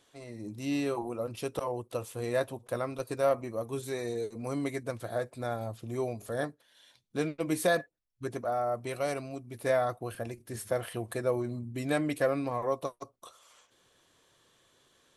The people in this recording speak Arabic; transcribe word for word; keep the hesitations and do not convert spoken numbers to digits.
دي والأنشطة والترفيهيات والكلام ده كده بيبقى جزء مهم جدا في حياتنا في اليوم، فاهم؟ لأنه بيساعد، بتبقى بيغير المود بتاعك ويخليك تسترخي وكده، وبينمي كمان مهاراتك